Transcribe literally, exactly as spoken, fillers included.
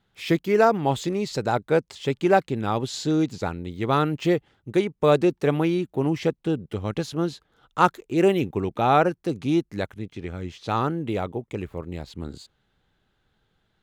Shakila محسنی صداقت Shakila کہ ناوٕ سۭتۍ زاننہٕ یِوان چھےٚ گیہ پٲدٕ ترٛےٚ مئی کنۄہ شیتھ تہٕ دُہأٹھ مَنٛز اکھ ایرانی گلوکار تہٕ گیت لیکھنٕچ رہائش سان ڈیاگو، کیلیفورنیا ہَس مَنٛز۔